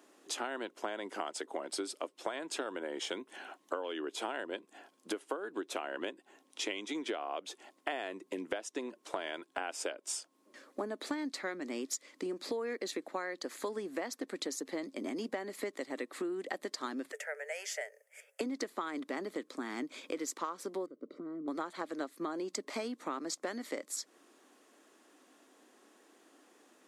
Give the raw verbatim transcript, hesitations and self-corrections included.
Retirement planning consequences of planned termination, early retirement, deferred retirement, changing jobs, and investing plan assets. When a plan terminates, the employer is required to fully vest the participant in any benefit that had accrued at the time of the termination. In a defined benefit plan, it is possible that the plan will not have enough money to pay promised benefits.